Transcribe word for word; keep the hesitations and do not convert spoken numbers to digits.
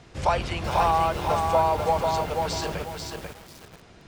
Fighting hard in the far waters of the Pacific.